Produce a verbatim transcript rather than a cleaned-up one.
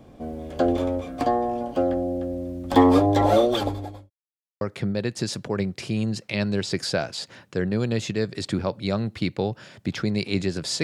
Are committed to supporting teens and their success. Their new initiative is to help young people between the ages of